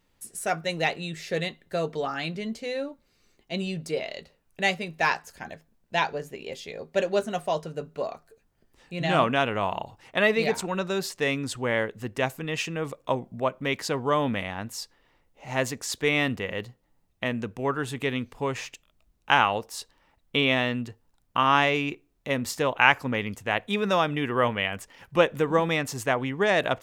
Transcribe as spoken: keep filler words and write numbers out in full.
something that you shouldn't go blind into, and you did. And I think that's kind of, that was the issue. But it wasn't a fault of the book, you know? No, not at all. And I think yeah. it's one of those things where the definition of a, what makes a romance has expanded, and the borders are getting pushed out, and I am still acclimating to that, even though I'm new to romance. But the romances that we read up